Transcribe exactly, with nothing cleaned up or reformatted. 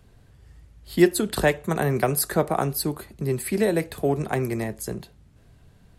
Hierzu trägt man einen Ganzkörperanzug, in den viele Elektroden eingenäht sind.